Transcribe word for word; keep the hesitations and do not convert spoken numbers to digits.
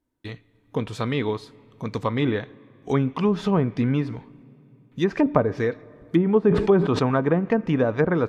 con tus amigos, con tu familia o incluso en ti mismo. Y es que al parecer vivimos expuestos a una gran cantidad de relaciones